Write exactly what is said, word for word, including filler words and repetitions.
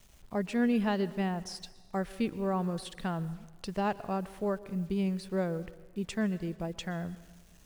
Our journey had advanced, our feet were almost come to that odd fork in being's road, eternity by term.